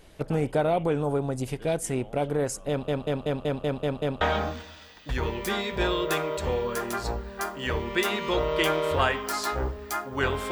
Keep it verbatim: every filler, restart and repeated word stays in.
Корабль новой модификации «Прогресс эм эм эм эм эм эм эм эм». You'll be building toys, you'll be booking flights, we'll